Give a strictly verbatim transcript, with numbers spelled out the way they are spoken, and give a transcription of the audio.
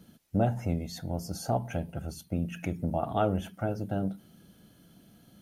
Matthews was the subject of a speech given by Irish President